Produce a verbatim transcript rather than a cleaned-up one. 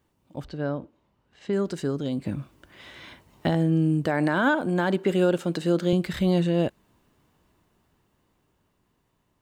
Oftewel, veel te veel drinken. En daarna, na die periode van te veel drinken, gingen ze